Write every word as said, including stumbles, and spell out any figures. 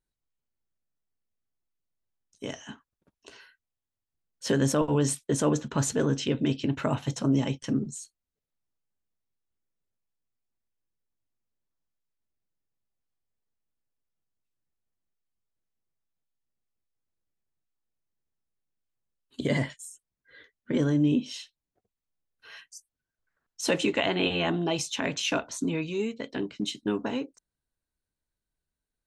Yeah. So there's always there's always the possibility of making a profit on the items. Yes, really niche. So have you got any um, nice charity shops near you that Duncan should know about?